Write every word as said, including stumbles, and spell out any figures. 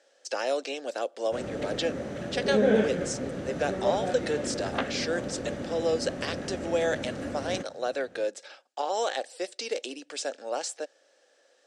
Style game without blowing your budget? Check out Quids. They've got all the good stuff, shirts and polos, activewear, and fine leather goods, all at fifty to eighty percent less than